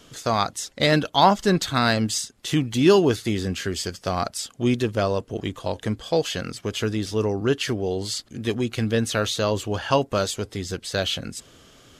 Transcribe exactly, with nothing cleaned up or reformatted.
thoughts. And oftentimes, to deal with these intrusive thoughts, we develop what we call compulsions, which are these little rituals that we convince ourselves will help us with these obsessions.